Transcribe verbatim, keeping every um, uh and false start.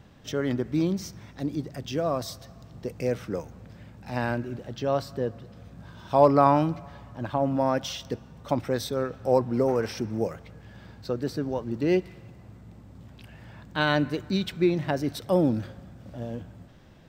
in the bins, and it adjusts the airflow. And it adjusted how long and how much the compressor or blower should work. So this is what we did. And each bin has its own uh,